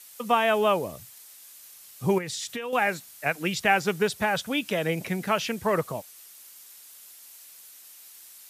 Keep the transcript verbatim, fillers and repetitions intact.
Vailoa, who is still, as at least as of this past weekend, in concussion protocol.